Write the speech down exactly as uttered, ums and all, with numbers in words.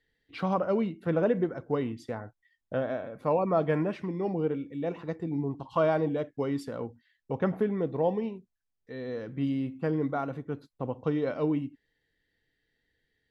اتشهر قوي في الغالب بيبقى كويس يعني. آه، آه، فهو ما جالناش منهم غير اللي هي الحاجات المنتقاه يعني اللي هي كويسه قوي. هو كان فيلم درامي، آه، بيتكلم بقى على فكره الطبقيه قوي.